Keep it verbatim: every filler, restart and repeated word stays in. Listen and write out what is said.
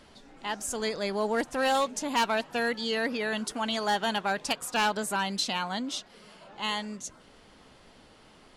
Absolutely. Well, we're thrilled to have our third year here in twenty eleven of our Textile Design Challenge. And